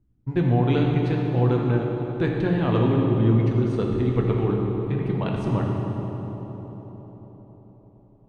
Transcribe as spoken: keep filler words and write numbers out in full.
എൻ്റെ modular kitchen ഓർഡറിന് തെറ്റായ അളവുകൾ ഉപയോഗിച്ചത് ശ്രദ്ധയിൽപ്പെട്ടപ്പോൾ എനിക്ക് മനസ്സ് മടുത്തു.